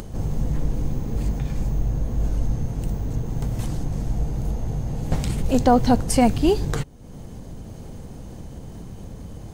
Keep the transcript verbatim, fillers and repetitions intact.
এটাও থাকছে একই।